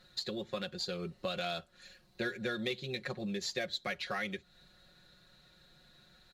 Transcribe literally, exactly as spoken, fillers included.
Still a fun episode, but uh, they're they're making a couple missteps by trying to